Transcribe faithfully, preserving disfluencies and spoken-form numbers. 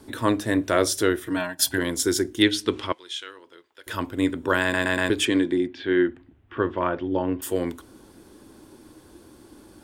content does do from our experience is it gives the publisher or the, the company, the brand, an opportunity to provide long-form